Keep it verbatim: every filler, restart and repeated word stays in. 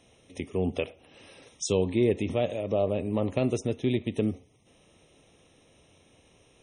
runter so geht. Ich weiß, aber man kann das natürlich mit dem